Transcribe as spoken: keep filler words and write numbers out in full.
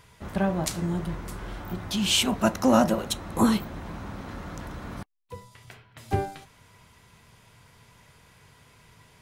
Трава-то надо идти еще подкладывать. Ой.